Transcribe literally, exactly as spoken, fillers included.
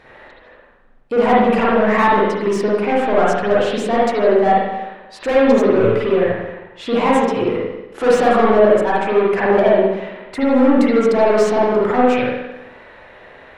It had become her habit to be so careful as to what she said to him that, strange as it would appear, she hesitated for several minutes after he had come in to allude to his daughter's sudden departure.